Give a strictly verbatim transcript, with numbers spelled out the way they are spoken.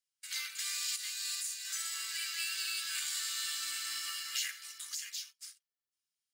J'aime beaucoup cette chanson.